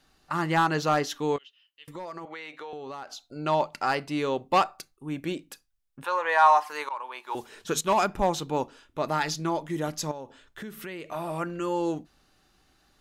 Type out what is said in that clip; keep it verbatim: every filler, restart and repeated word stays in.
And Januzaj scores. They've got an away goal. That's not ideal. But we beat Villarreal after they got an away goal. So it's not impossible, but that is not good at all. Kufre, oh no.